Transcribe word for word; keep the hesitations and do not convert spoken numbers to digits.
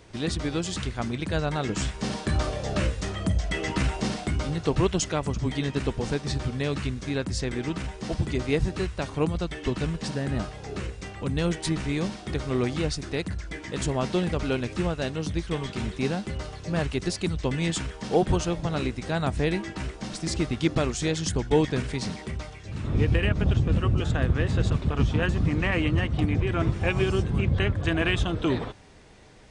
Υψηλές επιδόσεις και χαμηλή κατανάλωση. Είναι το πρώτο σκάφος που γίνεται τοποθέτηση του νέου κινητήρα της Evirut, όπου και διέθετε τα χρώματα του Totem εξήντα εννέα. Ο νέος τζι δύο, τεχνολογίας E-Tech, ενσωματώνει τα πλεονεκτήματα ενός δίχρονου κινητήρα με αρκετές καινοτομίες, όπως έχουμε αναλυτικά αναφέρει στη σχετική παρουσίαση στο Boat and Fishing. Η εταιρεία Πέτρος Πετρόπουλος έι βι σας παρουσιάζει τη νέα γενιά κινητήρων Evirut E-Tech Generation δύο.